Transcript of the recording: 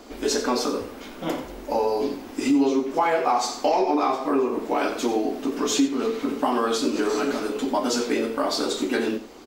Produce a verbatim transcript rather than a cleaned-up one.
is a counselor. Hmm. Um, he was required, as all other aspirants were required to, to proceed with the, with the primaries in there, like, to participate in the process, to get in